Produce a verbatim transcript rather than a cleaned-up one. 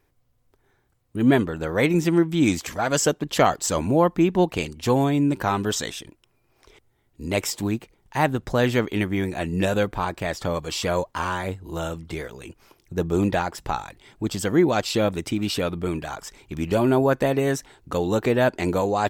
Remember, the ratings and reviews drive us up the charts so more people can join the conversation. Next week, I have the pleasure of interviewing another podcast host of a show I love dearly, The Boondocks Pod, which is a rewatch show of the T V show The Boondocks. If you don't know what that is, go look it up and go watch